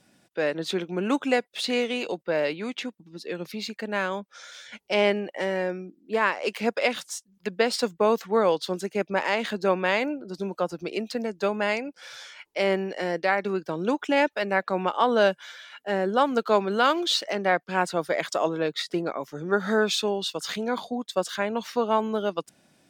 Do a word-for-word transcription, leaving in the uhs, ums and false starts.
Uh, natuurlijk mijn Looklab-serie op uh, YouTube, op het Eurovisie-kanaal. En um, ja, ik heb echt the best of both worlds. Want ik heb mijn eigen domein, dat noem ik altijd mijn internetdomein. En uh, daar doe ik dan Looklab. En daar komen alle uh, landen komen langs. En daar praten we over echt de allerleukste dingen over hun rehearsals. Wat ging er goed? Wat ga je nog veranderen? Wat